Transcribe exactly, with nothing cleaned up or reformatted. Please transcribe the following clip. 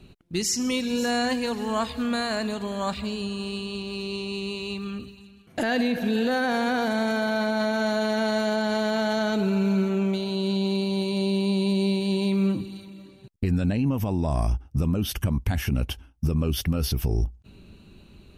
بسم الله الرحمن الرحيم ألف لام ميم. In the name of Allah, the most compassionate, the most merciful.